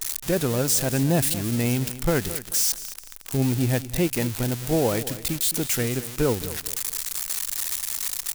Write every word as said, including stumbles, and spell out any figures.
Daedalus had a nephew named Perdix, whom he had taken when a boy to teach the trade of building.